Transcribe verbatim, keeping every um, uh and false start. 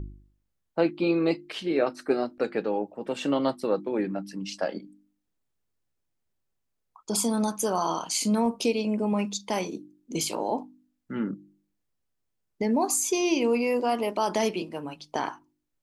最近めっきり暑くなったけど、今年の夏はどういう夏にしたい？今年の夏はシュノーケリングも行きたいでしょ？うん。で、もし余裕があればダイビングも行きたい。